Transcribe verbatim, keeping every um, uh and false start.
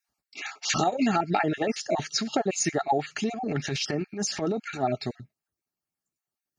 Frauen haben ein Recht auf zuverlässige Aufklärung und verständnisvolle Beratung.